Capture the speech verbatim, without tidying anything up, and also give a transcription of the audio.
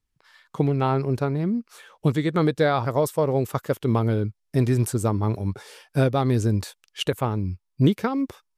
kommunalen Unternehmen? Und wie geht man mit der Herausforderung Fachkräftemangel in diesem Zusammenhang um? Äh, bei mir sind Stefan Niekamp,